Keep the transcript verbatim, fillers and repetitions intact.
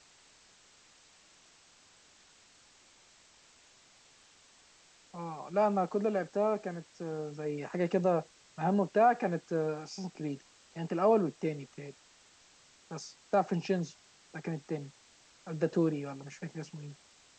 اه لا، انا كل اللي لعبتها كانت آه، زي حاجه كده مهمه بتاع، كانت اساسن كريد. كانت الاول والتاني بتاعي، بس بتاع فينشينزو ده كان التاني، الداتوري ولا مش فاكر اسمه ايه.